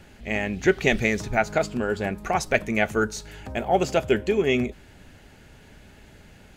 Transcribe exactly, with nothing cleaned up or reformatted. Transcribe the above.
and drip campaigns to past customers and prospecting efforts and all the stuff they're doing.